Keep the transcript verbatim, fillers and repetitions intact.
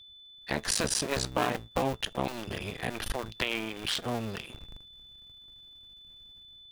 Access is by boat only and for days only.